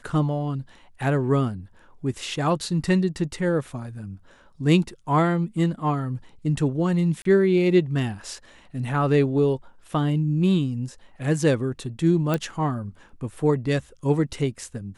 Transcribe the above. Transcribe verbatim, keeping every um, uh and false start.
come on at a run, with shouts intended to terrify them, linked arm in arm into one infuriated mass, and how they will find means, as ever, to do much harm before death overtakes them,